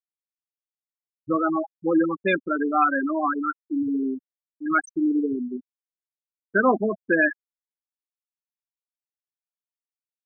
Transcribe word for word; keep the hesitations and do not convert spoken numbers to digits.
giocano, vogliono sempre arrivare, no, ai massimi, ai massimi livelli. Però forse